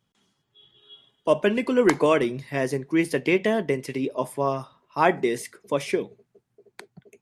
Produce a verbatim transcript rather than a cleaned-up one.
Perpendicular recording has increased the data density of a hard disk for sure.